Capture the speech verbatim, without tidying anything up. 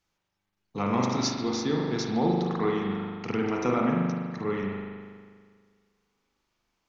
La nostra situació és molt roïna, rematadament roïna.